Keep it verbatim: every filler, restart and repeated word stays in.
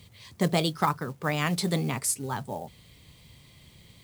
the Betty Crocker brand to the next level.